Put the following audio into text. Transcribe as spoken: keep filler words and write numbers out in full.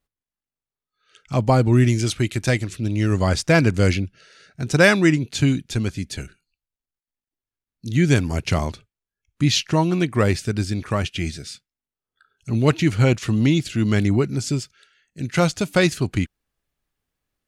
Our Bible readings this week are taken from the New Revised Standard Version, and today I'm reading Second Timothy two. You then, my child, be strong in the grace that is in Christ Jesus. And what you've heard from me through many witnesses, entrust to faithful people